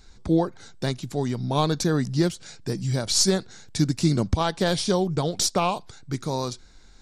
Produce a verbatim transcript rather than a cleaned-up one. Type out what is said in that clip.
support. Thank you for your monetary gifts that you have sent to the Kingdom Podcast Show. Don't stop, because